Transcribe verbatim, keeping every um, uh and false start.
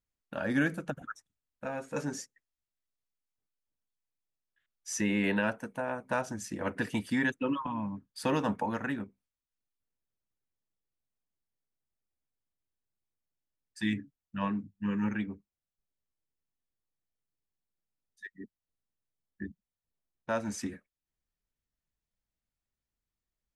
No, yo creo que esta está fácil. Está, está sencilla. Sí, nada, esta está, está sencilla. Aparte el jengibre solo, solo tampoco es rico. Sí, no, no, no es rico. Sí, sí, está sencilla.